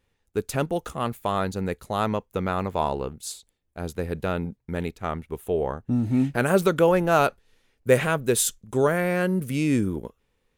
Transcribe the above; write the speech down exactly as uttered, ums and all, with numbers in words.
the temple confines and they climb up the Mount of Olives, as they had done many times before. Mm-hmm. And as they're going up, they have this grand view